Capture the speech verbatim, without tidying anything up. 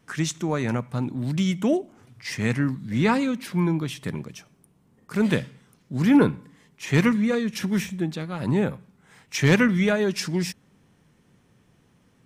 그리스도와 연합한 우리도 죄를 위하여 죽는 것이 되는 거죠. 그런데 우리는 죄를 위하여 죽을 수 있는 자가 아니에요. 죄를 위하여 죽을 수